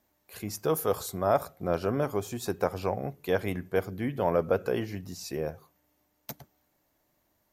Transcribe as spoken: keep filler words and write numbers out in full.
Christopher Smart n'a jamais reçu cet argent car il perdut dans la bataille judiciaire.